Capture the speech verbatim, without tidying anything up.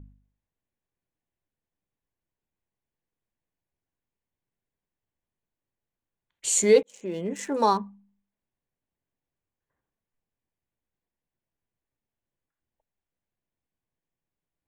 学群是吗？